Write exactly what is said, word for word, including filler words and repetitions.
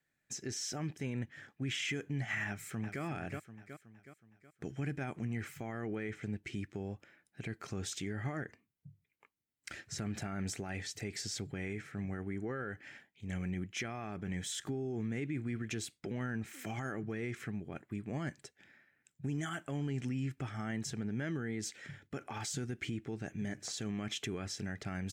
is something we shouldn't have from God. But what about when you're far away from the people that are close to your heart? Sometimes life takes us away from where we were, you know, a new job, a new school. Maybe we were just born far away from what we want. We not only leave behind some of the memories, but also the people that meant so much to us in our times